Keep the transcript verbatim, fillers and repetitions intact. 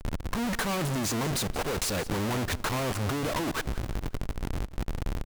Who would carve these lumps of quartzite when one could carve good oak?